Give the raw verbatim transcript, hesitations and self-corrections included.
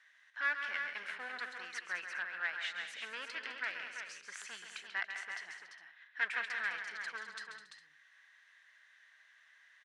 Perkin, informed of these great preparations, immediately raised the siege of Exeter and retired to Taunton.